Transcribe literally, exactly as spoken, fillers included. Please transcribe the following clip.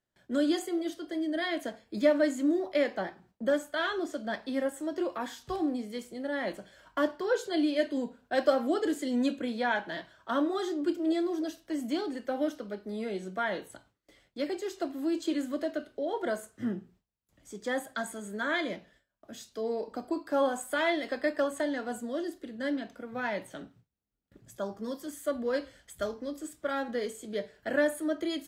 Но если мне что-то не нравится, я возьму это, достану со дна и рассмотрю, а что мне здесь не нравится? А точно ли эту, эта водоросль неприятная? А может быть, мне нужно что-то сделать для того, чтобы от нее избавиться? Я хочу, чтобы вы через вот этот образ сейчас осознали, что какой колоссальный, какая колоссальная возможность перед нами открывается. Столкнуться с собой, столкнуться с правдой о себе, рассмотреть